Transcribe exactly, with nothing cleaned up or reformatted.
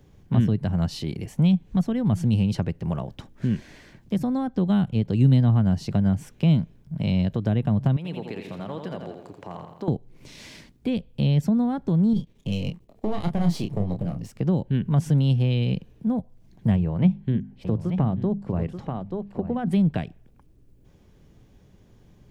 まあ、そういった話ですね、うんまあ、それをまあ純平に喋ってもらおうと、うん、でその後が、えー、と夢の話がナスケン、えー、あと誰かのために動ける人になろうというのは僕パートで、えー、その後に、えー、ここは新しい項目なんですけど、うんまあ、純平の内容をね、うん、一つパートを加えると、うん、ここは前回